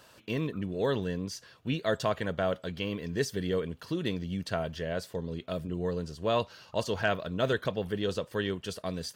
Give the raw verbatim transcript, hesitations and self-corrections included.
In New Orleans, we are talking about a game in this video, including the Utah Jazz, formerly of New Orleans as well. Also have another couple of videos up for you just on this